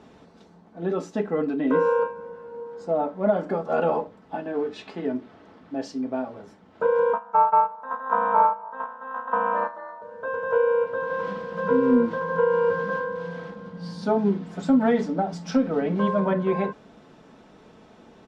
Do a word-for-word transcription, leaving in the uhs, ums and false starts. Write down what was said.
a little sticker underneath, so when I've got that up I know which key I'm messing about with. Mm. Some, for some reason that's triggering even when you hit